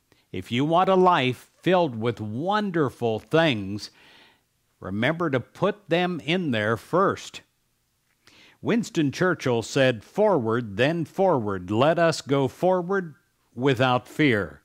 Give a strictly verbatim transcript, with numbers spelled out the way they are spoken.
If you want a life filled with wonderful things, remember to put them in there first. Winston Churchill said, "Forward, then forward. Let us go forward without fear."